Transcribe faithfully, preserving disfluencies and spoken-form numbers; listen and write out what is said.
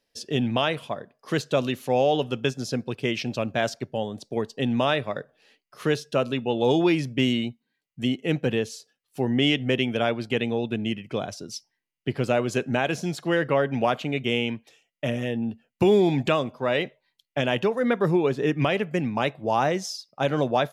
in my heart, Chris Dudley, for all of the business implications on basketball and sports, in my heart, Chris Dudley will always be the impetus for me admitting that I was getting old and needed glasses, because I was at Madison Square Garden watching a game and boom, dunk, right? And I don't remember who it was. It might have been Mike Wise. I don't know why.